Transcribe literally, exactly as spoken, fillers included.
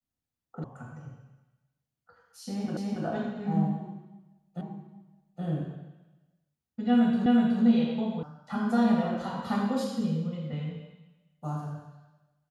그럴 것 같아. 그치, 그치. 그다 어. 왜냐면 응. 응. 왜냐면 눈 왜냐면 눈에 예뻐 보여. 당장에 내가 닮 닮고 싶은 인물인데. 맞아.